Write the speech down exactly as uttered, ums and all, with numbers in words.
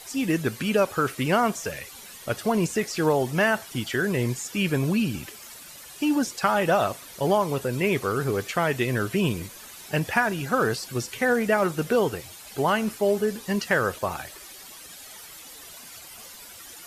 proceeded to beat up her fiancé, a twenty-six-year-old math teacher named Stephen Weed. He was tied up, along with a neighbor who had tried to intervene, and Patty Hearst was carried out of the building, blindfolded and terrified.